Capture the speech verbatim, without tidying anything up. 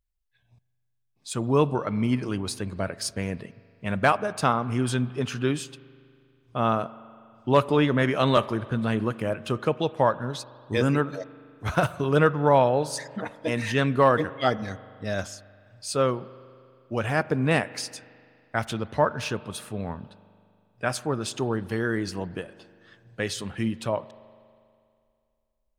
So Wilbur immediately was thinking about expanding. And about that time, he was in, introduced, uh, luckily or maybe unluckily, depends on how you look at it, to a couple of partners, yes, Leonard Leonard Rawls and Jim Gardner. Gardner, yes. So what happened next, after the partnership was formed, that's where the story varies a little bit based on who you talk to.